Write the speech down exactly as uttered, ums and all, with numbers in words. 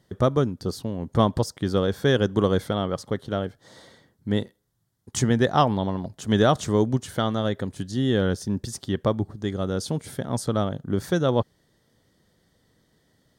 pas bonne. De toute façon, peu importe ce qu'ils auraient fait, Red Bull aurait fait l'inverse, quoi qu'il arrive. Mais tu mets des hard normalement. Tu mets des hard, tu vas au bout, tu fais un arrêt. Comme tu dis, euh, c'est une piste qui n'est pas beaucoup de dégradation, tu fais un seul arrêt. Le fait d'avoir